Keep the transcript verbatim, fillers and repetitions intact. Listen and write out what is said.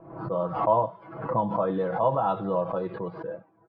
دادها، کامپایلرها و ابزارهای توسعه